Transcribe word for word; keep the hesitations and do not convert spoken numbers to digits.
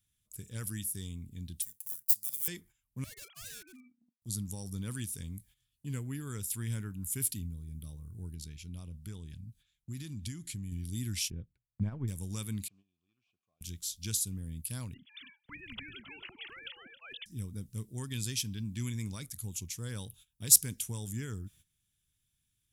the everything into two parts. By the way, when I was involved in everything, you know, we were a three hundred fifty million dollars organization, not a billion. We didn't do community leadership. Now we have eleven community leadership projects just in Marion County. We didn't do the cultural trail. You know, the, the organization didn't do anything like the cultural trail. I spent twelve years